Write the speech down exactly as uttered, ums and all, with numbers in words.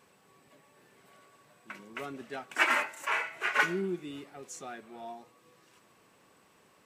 And we'll run the duct through the outside wall